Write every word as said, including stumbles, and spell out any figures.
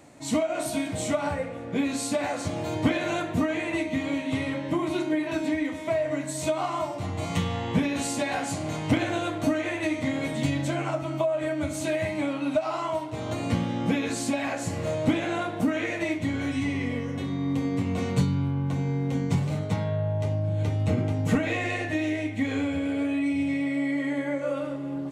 Supposed to try, this has been a pretty good year. Pushes me to do your favorite song. This has been a pretty good year. Turn up the volume and sing along. This has been a pretty good year. A pretty good year.